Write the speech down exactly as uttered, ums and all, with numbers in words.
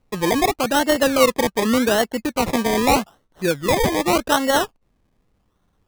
விளம்பர பதாகைகள்ல இருக்கிற பொண்ணுங்க, கிட்டு பசங்க எல்லாம் எவ்வளவு அழகா இருக்காங்க.